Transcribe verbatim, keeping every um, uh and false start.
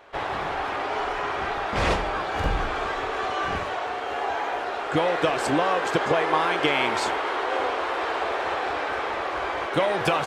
Goldust loves to play mind games. Goldust